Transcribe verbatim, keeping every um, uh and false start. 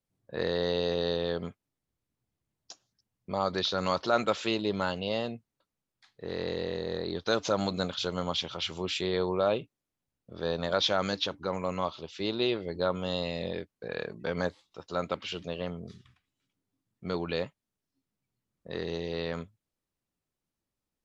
מה עוד יש לנו? אטלנטה פילי מעניין, יותר צמוד אני חושב ממה שחשבו שיהיה אולי, ונראה שהמצ'אפ גם לא נוח לפילי, וגם באמת אטלנטה פשוט נראים מעולה.